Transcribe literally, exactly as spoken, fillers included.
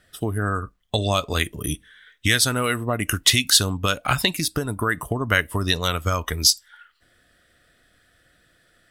here a lot lately. Yes, I know everybody critiques him, but I think he's been a great quarterback for the Atlanta Falcons.